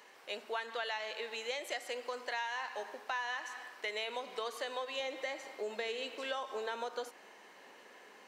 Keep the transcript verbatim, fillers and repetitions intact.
En cuanto a las evidencias encontradas ocupadas, tenemos doce movientes, un vehículo, una motocicleta.